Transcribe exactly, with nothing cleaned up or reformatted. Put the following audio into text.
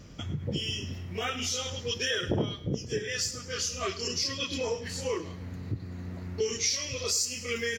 e mai usava poder para interesse personal. Corrupção não toma roupa e forma. Corrupção não é simplesmente